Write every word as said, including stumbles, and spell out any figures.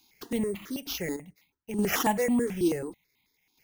been featured in the Southern Review